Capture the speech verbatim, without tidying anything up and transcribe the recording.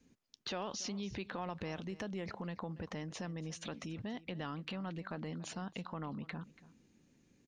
Ciò significò la perdita di alcune competenze amministrative ed anche una decadenza economica.